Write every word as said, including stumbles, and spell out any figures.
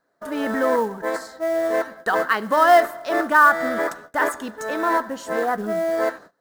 wie Blut. Doch ein Wolf im Garten, das gibt immer Beschwerden.